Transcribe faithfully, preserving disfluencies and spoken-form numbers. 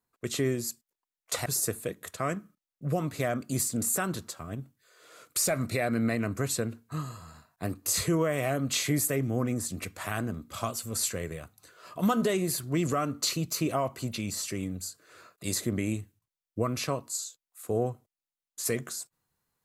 which is ten Pacific time, one p.m. Eastern Standard Time, seven p.m. in mainland Britain, and two a.m. Tuesday mornings in Japan and parts of Australia. On Mondays, we run T T R P G streams. These can be one-shots, four, six,